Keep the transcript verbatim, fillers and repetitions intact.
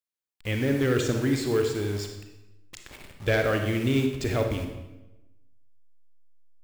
And then there are some resources that are unique to helping